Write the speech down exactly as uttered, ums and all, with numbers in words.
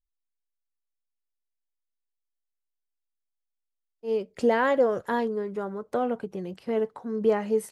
Eh, claro, ay no, yo amo todo lo que tiene que ver con viajes